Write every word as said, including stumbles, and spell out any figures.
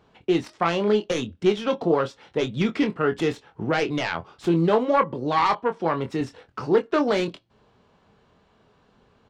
is finally a digital course that you can purchase right now. So no more blah performances. Click the link